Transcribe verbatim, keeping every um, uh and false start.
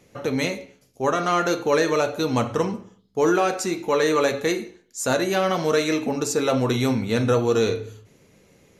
மட்டுமே கொடநாடு கொலை வழக்கு மற்றும் பொள்ளாச்சி கொலை வழக்கை சரியான முறையில் கொண்டு செல்ல முடியும் என்ற ஒரு